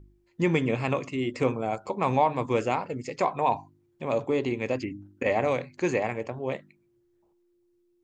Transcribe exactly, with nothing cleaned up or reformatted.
Như mình ở Hà Nội thì thường là cốc nào ngon mà vừa giá thì mình sẽ chọn, đúng không? Nhưng mà ở quê thì người ta chỉ rẻ thôi, cứ rẻ là người ta mua ấy.